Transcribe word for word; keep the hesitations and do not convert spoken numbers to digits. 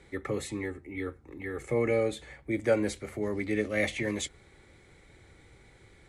You're posting your, your, your photos. We've done this before. We did it last year in the